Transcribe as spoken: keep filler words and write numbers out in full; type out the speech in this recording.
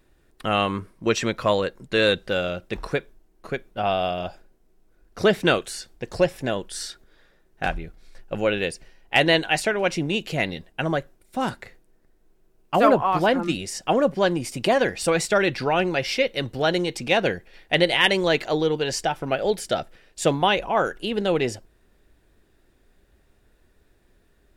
um, whatchamacallit, the, the, the quip, quip, uh, Cliff Notes, the Cliff Notes, have you, of what it is. And then I started watching Meat Canyon, and I'm like, fuck, I so want to awesome. blend these. I want to blend these together. So I started drawing my shit and blending it together, and then adding, like, a little bit of stuff from my old stuff. So my art, even though it is